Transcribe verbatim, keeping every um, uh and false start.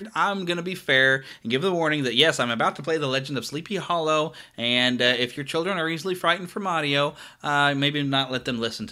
I'm going to be fair and give the warning that, yes, I'm about to play The Legend of Sleepy Hollow, and uh, if your children are easily frightened from audio, uh, maybe not let them listen to